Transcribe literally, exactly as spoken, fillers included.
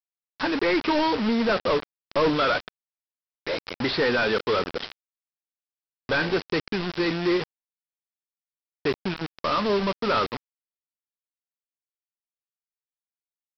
Hani belki o miras alınarak belki bir şeyler yapılabilir. Bence sekiz yüz elli sekiz yüz falan olması lazım.